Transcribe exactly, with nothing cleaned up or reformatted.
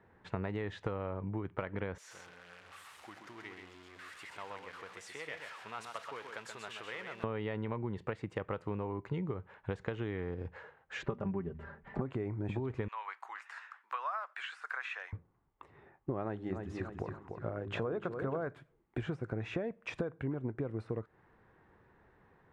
Что надеюсь, что будет прогресс в культуре и в технологиях в этой сфере. У нас подходит к концу наше время, но я не могу не спросить тебя про твою новую книгу. Расскажи, что там будет. Окей, значит. Будет ли новый культ? Была «Пиши, сокращай». Ну, она есть она до сих пор. Сих пор. Человек, Человек открывает «Пиши, сокращай», читает примерно первые сорок